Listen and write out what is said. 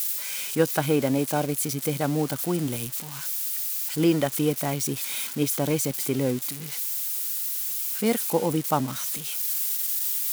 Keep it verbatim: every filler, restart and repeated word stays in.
jotta heidän ei tarvitsisi tehdä muuta kuin leipoa. Linda tietäisi, mistä resepti löytyy. Verkko-ovi pamahti.